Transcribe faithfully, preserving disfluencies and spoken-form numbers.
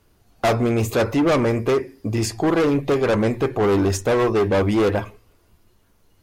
Administrativamente, discurre íntegramente por el estado de Baviera.